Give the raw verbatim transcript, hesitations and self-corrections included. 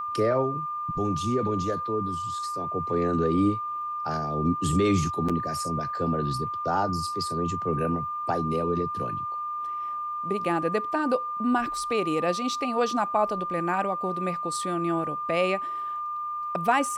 Kel, bom dia, bom dia a todos os que estão acompanhando aí a, os meios de comunicação da Câmara dos Deputados, especialmente o programa Painel Eletrônico. Obrigada. Deputado Marcos Pereira, a gente tem hoje na pauta do plenário o acordo Mercosul e União Europeia. Vai